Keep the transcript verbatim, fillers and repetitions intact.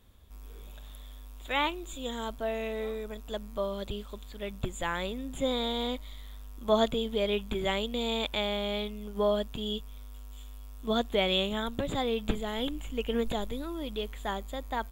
Friends यहाँ पर मतलब बहुत ही खूबसूरत डिज़ाइंस हैं, बहुत ही प्यारे डिज़ाइन है एंड बहुत ही बहुत प्यारे हैं यहाँ पर सारे डिज़ाइंस। लेकिन मैं चाहती हूँ वीडियो के साथ साथ आप